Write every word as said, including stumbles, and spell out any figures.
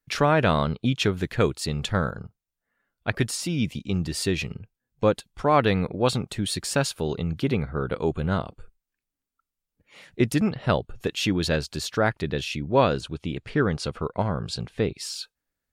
tried on each of the coats in turn. I could see the indecision, but prodding wasn't too successful in getting her to open up. It didn't help that she was as distracted as she was with the appearance of her arms and face.